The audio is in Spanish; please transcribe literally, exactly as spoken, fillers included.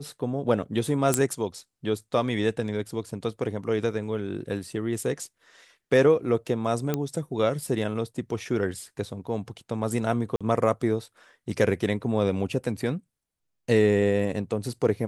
como, bueno, yo soy más de Xbox. Yo toda mi vida he tenido Xbox. Entonces, por ejemplo, ahorita tengo el, el Series X. Pero lo que más me gusta jugar serían los tipos shooters, que son como un poquito más dinámicos, más rápidos y que requieren como de mucha atención. Eh, entonces, por ejemplo,